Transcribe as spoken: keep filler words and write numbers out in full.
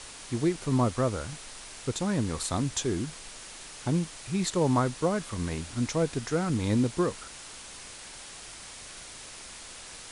You weep for my brother, but I am your son too, and he stole my bride from me and tried to drown me in the brook.